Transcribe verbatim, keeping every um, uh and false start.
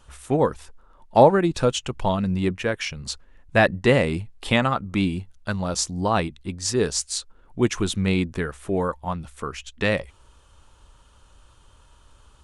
Fourth, already touched upon in the objections, that day cannot be unless light exists, which was made therefore on the first day.